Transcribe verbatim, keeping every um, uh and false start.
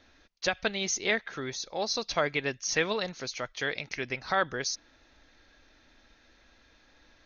Japanese air crews also targeted civil infrastructure including harbors,